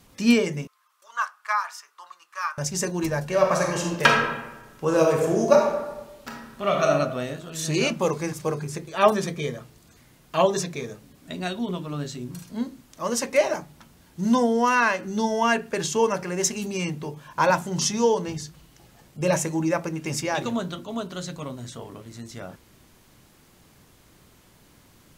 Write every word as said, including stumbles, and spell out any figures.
tiene una cárcel dominicana sin seguridad, ¿qué va a pasar con su tema? ¿Puede haber fuga? Pero a cada rato hay eso. Sí, pero, que, pero que se, ¿a dónde se queda? ¿A dónde se queda? En algunos que lo decimos. ¿Mm? ¿A dónde se queda? No hay, no hay personas que le dé seguimiento a las funciones de la seguridad penitenciaria. ¿Y cómo entró, cómo entró ese coronel solo, licenciado?